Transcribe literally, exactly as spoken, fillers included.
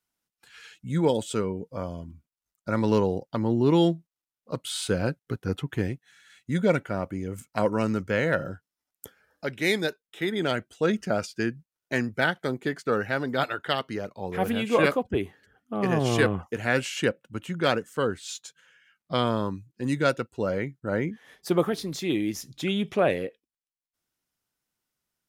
You also, um, and I'm a little, I'm a little upset, but that's okay. You got a copy of Outrun the Bear, a game that Katie and I play tested and backed on Kickstarter. Haven't gotten our copy yet. Although haven't you got shipped. a copy? Oh. It has shipped. It has shipped, but you got it first, um, and you got to play, right? So my question to you is: do you play it